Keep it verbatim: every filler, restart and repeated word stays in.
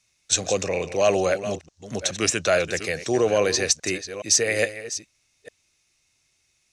se on kontrolloitu alue, mutta mut se pystytään jo tekemään turvallisesti. Se,